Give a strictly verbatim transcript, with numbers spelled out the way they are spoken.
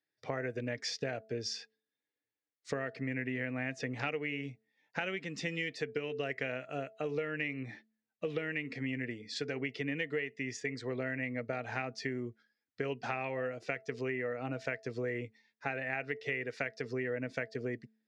part of the next step is for our community here in Lansing. How do we how do we continue to build like a, a, a learning a learning community so that we can integrate these things we're learning about how to build power effectively or ineffectively, how to advocate effectively or ineffectively?